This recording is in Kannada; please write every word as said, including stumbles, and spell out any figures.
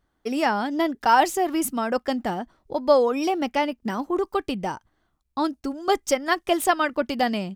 ಗೆಳ್ಯಾ ನನ್ ಕಾರ್ ಸರ್ವಿಸ್ ಮಾಡೋಕಂತ ಒಬ್ಬ ಒಳ್ಳೆ ಮೆಕ್ಯಾನಿಕ್‌ನ ಹುಡುಕ್ಕೊಟ್ಟಿದ್ದ, ಅವ್ನ್ ತುಂಬಾ ಚೆನ್ನಾಗ್ ಕೆಲ್ಸ ಮಾಡ್ಕೊಟ್ಟಿದಾನೆ.